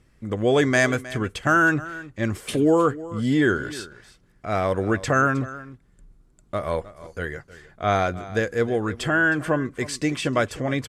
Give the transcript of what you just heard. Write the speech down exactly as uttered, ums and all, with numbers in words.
the woolly mammoth to return in four years. Uh, it'll return. Uh oh, there you go. Uh, th- it will return from extinction by twenty